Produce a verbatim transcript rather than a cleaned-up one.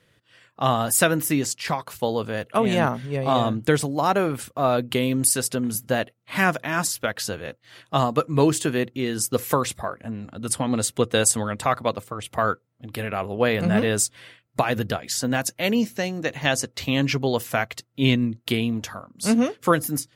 Uh, Seventh Sea is chock full of it. Oh, and, yeah. yeah, yeah. Um, there's a lot of uh, game systems that have aspects of it, uh, but most of it is the first part. And that's why I'm going to split this, and we're going to talk about the first part and get it out of the way, and mm-hmm. that is buy the dice. And that's anything that has a tangible effect in game terms. Mm-hmm. For instance,